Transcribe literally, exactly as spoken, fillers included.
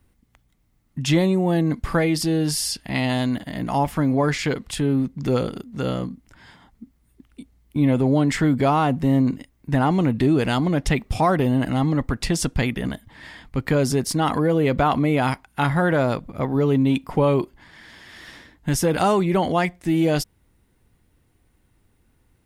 genuine praises and, and offering worship to the the you know the one true God, then then I'm going to do it. I'm going to take part in it, and I'm going to participate in it, because it's not really about me. I, I heard a, a really neat quote that said, "Oh, you don't like the uh,